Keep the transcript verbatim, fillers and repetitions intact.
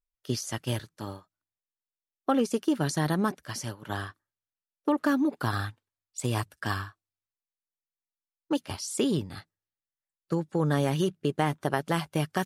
kissa kertoo. Olisi kiva saada matkaseuraa. Tulkaa mukaan, se jatkaa. Mikäs siinä? Tupuna ja Hippi päättävät lähteä